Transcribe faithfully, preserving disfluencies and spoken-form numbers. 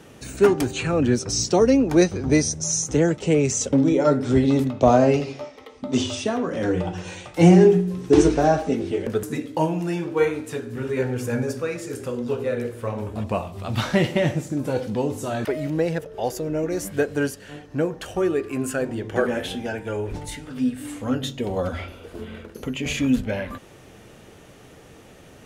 Filled with challenges, starting with this staircase. We are greeted by the shower area, and there's a bath in here. But the only way to really understand this place is to look at it from above. My hands can touch both sides. But you may have also noticed that there's no toilet inside the apartment. You've actually got to go to the front door, put your shoes back.